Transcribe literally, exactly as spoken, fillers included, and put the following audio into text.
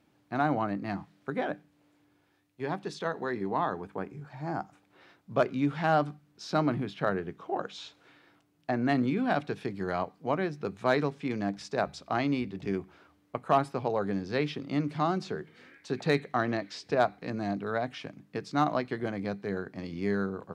and I want it now. Forget it. You have to start where you are with what you have. But you have someone who's charted a course. And then you have to figure out what is the vital few next steps I need to do across the whole organization in concert to take our next step in that direction. It's not like you're going to get there in a year or